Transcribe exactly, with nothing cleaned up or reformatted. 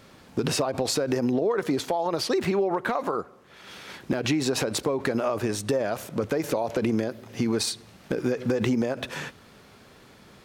The disciples said to him, Lord, if he has fallen asleep, he will recover. Now Jesus had spoken of his death, but they thought that he meant he was that, that he meant